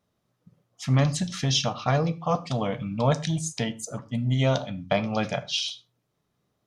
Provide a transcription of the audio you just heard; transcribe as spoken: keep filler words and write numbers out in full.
Fermented fish are highly popular in northeast states of India and Bangladesh.